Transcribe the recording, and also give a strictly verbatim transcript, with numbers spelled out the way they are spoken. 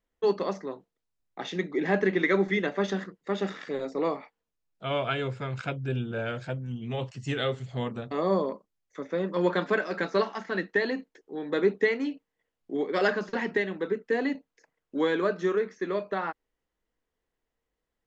نقطه اصلا، عشان الج- الهاتريك اللي جابه فينا فشخ فشخ صلاح. اه ايوه فاهم، خد ال... خد النقط كتير قوي في الحوار ده. اه ففاهم، هو كان فرق، كان صلاح اصلا التالت ومبابي التاني و... لا كان صلاح التاني ومبابي التالت، والواد جوريكس اللي هو بتاع